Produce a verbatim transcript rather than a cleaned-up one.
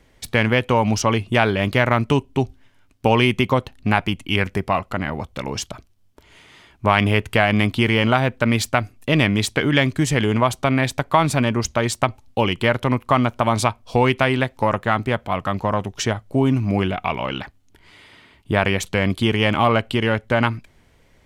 Järjestöjen vetoomus oli jälleen kerran tuttu: poliitikot näpit irti palkkaneuvotteluista. Vain hetkeä ennen kirjeen lähettämistä enemmistö Ylen kyselyyn vastanneista kansanedustajista oli kertonut kannattavansa hoitajille korkeampia palkankorotuksia kuin muille aloille. Järjestöjen kirjeen allekirjoittajana